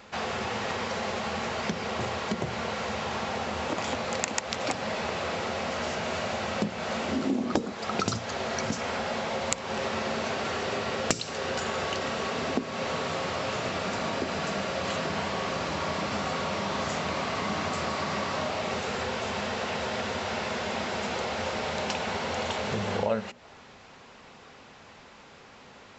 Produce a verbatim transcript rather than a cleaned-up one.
Igual.